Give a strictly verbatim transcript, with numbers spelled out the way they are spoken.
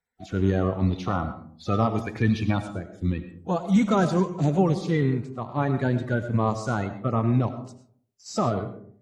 Riviera on the tram. So that was the clinching aspect for me. Well, you guys have all assumed that I'm going to go for Marseille, but I'm not. So,